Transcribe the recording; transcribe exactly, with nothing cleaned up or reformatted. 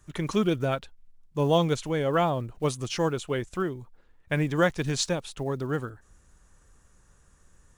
He concluded that the longest way around was the shortest way through, and he directed his steps toward the river.